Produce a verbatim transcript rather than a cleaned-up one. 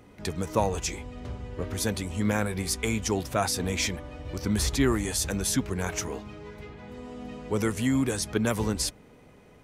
of mythology, representing humanity's age-old fascination with the mysterious and the supernatural. Whether viewed as benevolent